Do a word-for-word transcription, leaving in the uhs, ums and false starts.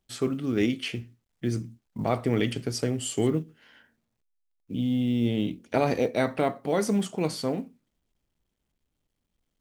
soro do leite. Eles batem o leite até sair um soro. E ela é, é para após a musculação.